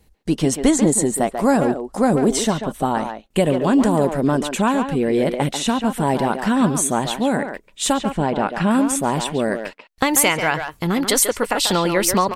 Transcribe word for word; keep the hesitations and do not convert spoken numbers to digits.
Because businesses that grow, grow with Shopify. Get a one dollar per month trial period at shopify.com slash work. Shopify.com slash work. I'm Sandra, and I'm just the professional your small